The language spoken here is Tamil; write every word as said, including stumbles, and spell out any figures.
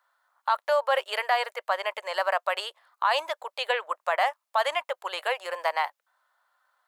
அக்டோபர் இரண்டாயிரத்தி பதினெட்டு நிலவரப்படி ஐந்து குட்டிகள் உட்பட பதினெட்டு புலிகள் இருந்தன.